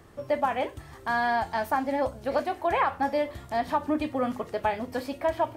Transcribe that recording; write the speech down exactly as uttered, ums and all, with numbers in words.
করতে পারেন, সানজানে যোগাযোগ করে আপনাদের স্বপ্নটি পূরণ করতে পারেন, উচ্চশিক্ষার স্বপ্ন